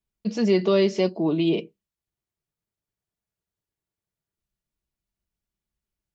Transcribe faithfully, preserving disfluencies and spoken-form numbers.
对自己多一些鼓励。